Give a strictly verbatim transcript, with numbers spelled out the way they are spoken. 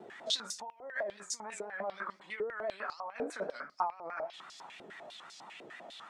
questions for, and as soon as I'm on the computer, I'll answer them. I'll, uh,